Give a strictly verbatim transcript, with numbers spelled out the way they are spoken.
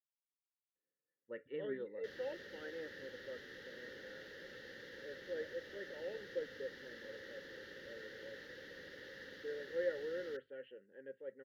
Like, in oh, real life. It's all finance motherfuckers saying that. It's like, it's like all these, like, Bitcoin motherfuckers. Like, they're like, oh yeah, we're in a recession. And it's like, no,